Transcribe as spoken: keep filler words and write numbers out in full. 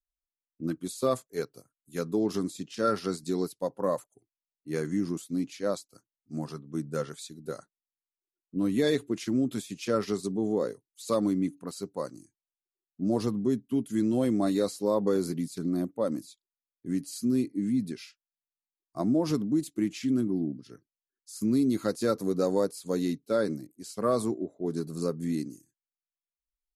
Написав это, я должен сейчас же сделать поправку. Я вижу сны часто, может быть, даже всегда. Но я их почему-то сейчас же забываю, в самый миг просыпания. Может быть, тут виной моя слабая зрительная память. Ведь сны видишь. А может быть, причины глубже. Сны не хотят выдавать своей тайны и сразу уходят в забвение.